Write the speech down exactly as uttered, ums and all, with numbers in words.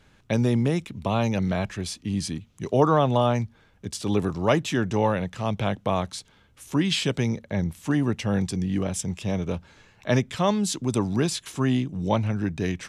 And they make buying a mattress easy. You order online, it's delivered right to your door in a compact box, free shipping and free returns in the U S and Canada, and it comes with a risk-free one hundred day